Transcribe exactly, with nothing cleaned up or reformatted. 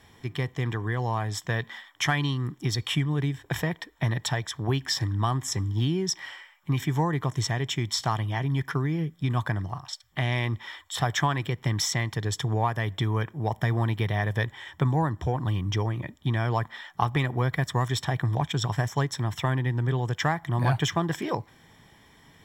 to get them to realise that training is a cumulative effect and it takes weeks and months and years. And if you've already got this attitude starting out in your career, you're not going to last. And so trying to get them centered as to why they do it, what they want to get out of it, but more importantly, enjoying it. You know, like I've been at workouts where I've just taken watches off athletes and I've thrown it in the middle of the track and I'm yeah. like, just run to feel.